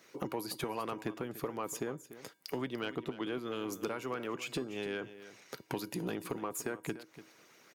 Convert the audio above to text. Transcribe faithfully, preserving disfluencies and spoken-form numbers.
a pozisťovala nám tieto informácie. Uvidíme, ako to bude. Zdražovanie určite nie je pozitívna informácia, keď